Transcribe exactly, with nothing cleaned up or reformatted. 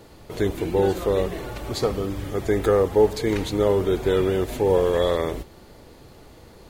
I think for both, uh, what's up, man? I think uh, both teams know that they're in for uh,